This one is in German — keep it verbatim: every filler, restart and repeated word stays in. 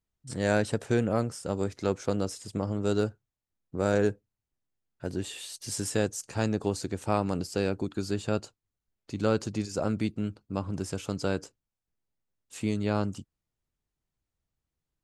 Ja, ich habe Höhenangst, aber ich glaube schon, dass ich das machen würde, weil, also ich, das ist ja jetzt keine große Gefahr, man ist da ja gut gesichert. Die Leute, die das anbieten, machen das ja schon seit vielen Jahren. Die,